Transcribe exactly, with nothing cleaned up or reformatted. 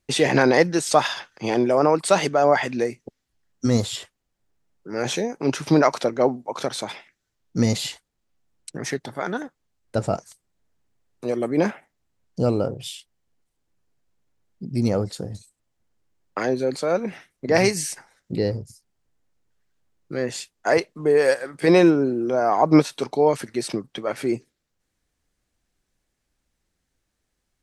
ماشي، احنا هنعد الصح، يعني لو انا قلت صح يبقى واحد ليا. ماشي. ماشي، ونشوف مين اكتر جاوب اكتر صح. ماشي. ماشي، اتفقنا. اتفقنا. يلا بينا. يلا يا باشا، اديني اول سؤال. عايز اقول سؤال. مم. جاهز. جاهز. ماشي، اي ب... فين ال- عظمة الترقوة في الجسم بتبقى فين؟